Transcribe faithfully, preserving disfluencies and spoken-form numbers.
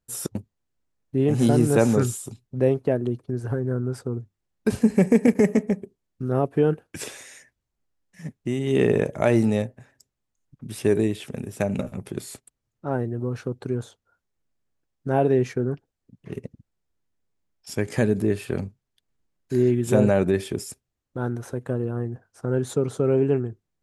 Nasılsın? İyiyim, İyi, sen sen nasılsın? nasılsın? Denk geldi, ikimiz aynı anda sorduk. Ne yapıyorsun? İyi, aynı. Bir şey değişmedi. Sen ne yapıyorsun? Aynı, boş oturuyorsun. Nerede yaşıyordun? İyi. Sakarya'da yaşıyorum. İyi, Sen güzel. nerede yaşıyorsun? Ben de Sakarya, aynı. Sana bir soru sorabilir miyim?